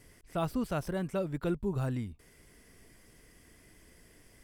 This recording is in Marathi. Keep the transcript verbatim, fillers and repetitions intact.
सासू सासऱ्यांचा विकल्पु घाली।